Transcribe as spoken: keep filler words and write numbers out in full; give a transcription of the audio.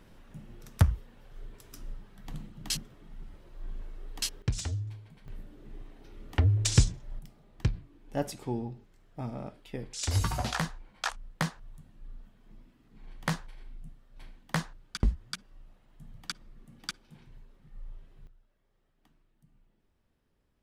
That's a cool uh, kick.